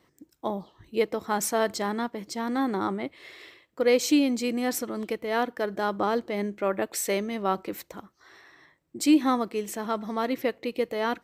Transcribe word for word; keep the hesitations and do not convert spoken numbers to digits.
ओह, ये तो खासा जाना पहचाना नाम है। कुरैशी इंजीनियर्स और उनके तैयार करदा बाल पेन प्रोडक्ट से मैं वाकिफ़ था। जी हाँ वकील साहब, हमारी फैक्ट्री के तैयार